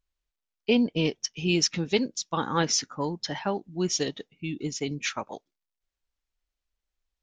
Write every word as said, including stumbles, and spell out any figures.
In it, he is convinced by Icicle to help Wizard who is in trouble.